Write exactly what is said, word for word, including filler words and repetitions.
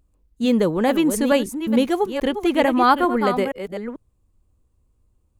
இந்த உணவின் சுவை மிகவும் திருப்திகரமாக உள்ளது.